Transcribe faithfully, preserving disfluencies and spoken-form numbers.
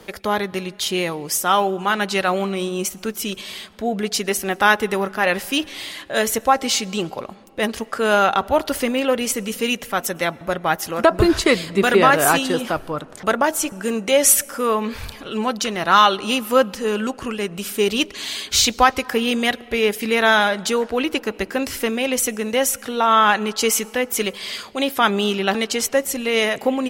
directoare de liceu sau managera unei instituții publice de sănătate, de oricare ar fi, se poate și dincolo. Pentru că aportul femeilor este diferit față de a bărbaților. Dar prin ce diferă bărbații, acest aport? Bărbații gândesc în mod general, ei văd lucrurile diferit și poate că ei merg pe filiera geopolitică, pe când femeile se gândesc la necesitățile unei familii, la necesitățile comunității